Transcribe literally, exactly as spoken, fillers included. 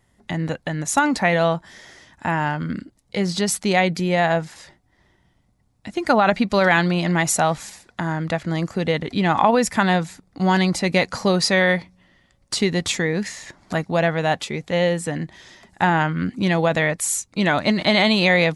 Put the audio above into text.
and the, and the song title um, is just the idea of, I think a lot of people around me and myself um, definitely included, you know, always kind of wanting to get closer to the truth, like whatever that truth is. And, um, you know, whether it's, you know, in, in any area of